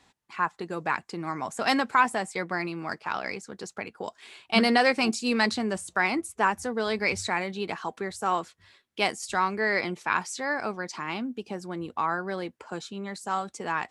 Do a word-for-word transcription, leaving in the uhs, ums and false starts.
have to go back to normal. So in the process, you're burning more calories, which is pretty cool. And another thing too, you mentioned the sprints. That's a really great strategy to help yourself get stronger and faster over time, because when you are really pushing yourself to that